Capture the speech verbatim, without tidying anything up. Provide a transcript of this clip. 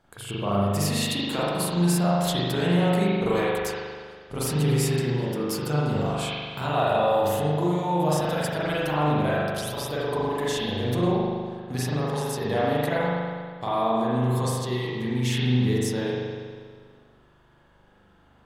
Každopádně, ty jsi říkal osmdesát tři, to je nějaký projekt. Prosím tě, vysvětli mě to, co tam děláš? Hele, funguju vlastně to experimentální brand, představ si jako komunikační agenturu, kdy jsem na pozici ideamakera a v jednoduchosti vymýšlím věci